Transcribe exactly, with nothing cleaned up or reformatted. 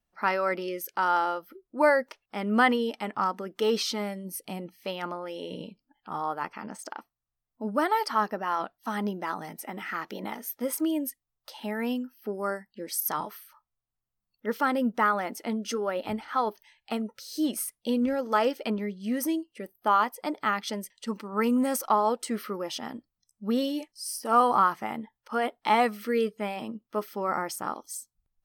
priorities of work and money and obligations and family, all that kind of stuff. When I talk about finding balance and happiness, this means caring for yourself. You're finding balance and joy and health and peace in your life, and you're using your thoughts and actions to bring this all to fruition. We so often put everything before ourselves.